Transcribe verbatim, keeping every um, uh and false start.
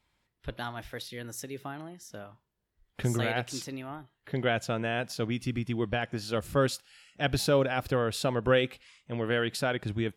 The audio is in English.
put down my first year in the city finally. So congrats. Excited to continue on. Congrats on that. So B T B T, we're back. This is our first episode after our summer break, and we're very excited because we have